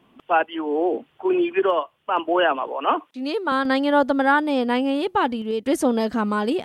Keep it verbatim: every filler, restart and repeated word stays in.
ပါတီကိုကူညီပြီးတော့ပံ့ပိုးရမှာပေါ့နော်ဒီနေ့မှာနိုင်ငံတော်သမ္မတနဲ့နိုင်ငံရေးပါတီတွေတွေ့ဆုံတဲ့အခါမှာလေ